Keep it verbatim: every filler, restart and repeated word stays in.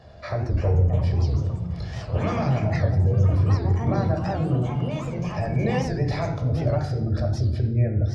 حالة الدولة في أوروبا. وما معنى مرحلة الدولة في أوروبا؟ معنى أن الناس اللي يتحكموا في أكثر من خمسين بالمئة من